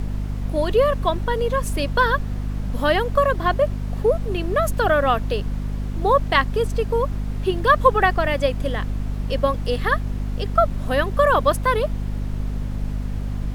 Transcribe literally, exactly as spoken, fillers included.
Courier କମ୍ପାନୀର ସେବା ଭୟଙ୍କର ଭାବେ ଖୁବ୍ ନିମ୍ନ ସ୍ତରର ଅଟେ। ମୋ ପ୍ୟାକେଜ୍ଟିକୁ ଫିଙ୍ଗା ଫୋପଡ଼ା କରାଯାଇଥିଲା ଏବଂ ଏହା ଏକ ଭୟଙ୍କର ଅବସ୍ଥାରେ